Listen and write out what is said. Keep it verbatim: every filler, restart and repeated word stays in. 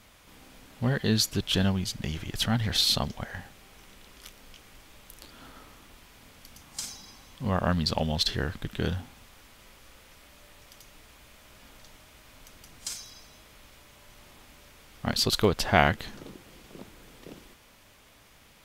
Where is the Genoese Navy? It's around here somewhere. Oh, our army's almost here. Good, good. Alright, so let's go attack.